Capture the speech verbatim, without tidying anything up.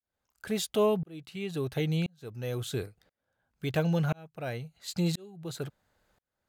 ख्रीष्ट ब्रैथि जौथाइनि जोबनायावसो बिथांमोनहा प्राय स्निजौ बोसोर